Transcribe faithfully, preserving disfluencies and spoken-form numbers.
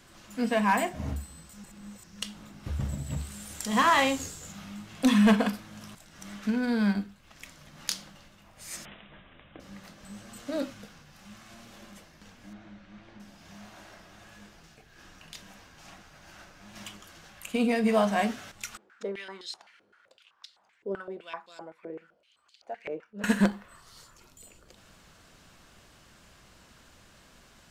And say hi. Say hi. Mmm. Mm. Can you hear the people outside? They really just want to weed whack while I'm recording. It's okay.